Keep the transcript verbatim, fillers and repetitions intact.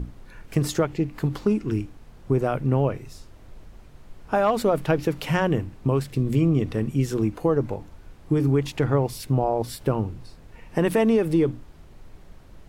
constructed completely without noise. I also have types of cannon, most convenient and easily portable, with which to hurl small stones. And if any of the